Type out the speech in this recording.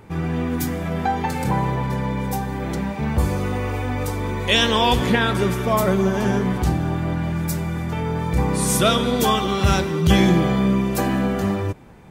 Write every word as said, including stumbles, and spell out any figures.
In all kinds of foreign lands, someone like you